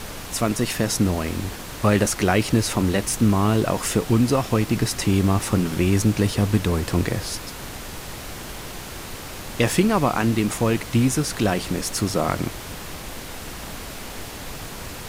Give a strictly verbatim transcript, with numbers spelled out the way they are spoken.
zwanzig Vers neun, weil das Gleichnis vom letzten Mal auch für unser heutiges Thema von wesentlicher Bedeutung ist. Er fing aber an, dem Volk dieses Gleichnis zu sagen.